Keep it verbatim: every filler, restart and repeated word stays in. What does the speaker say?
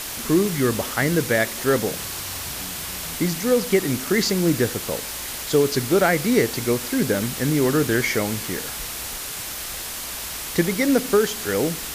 Prove your behind-the-back dribble. These drills get increasingly difficult, so it's a good idea to go through them in the order they're shown here. To begin the first drill,